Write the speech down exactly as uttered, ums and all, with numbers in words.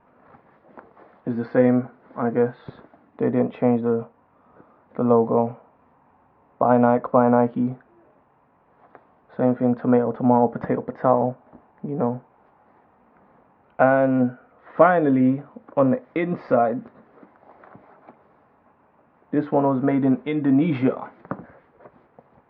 is the same, I guess. They didn't change the the logo. Buy Nike, buy Nike. Same thing, tomato, tomato, potato, potato, you know. And finally, on the inside, this one was made in Indonesia.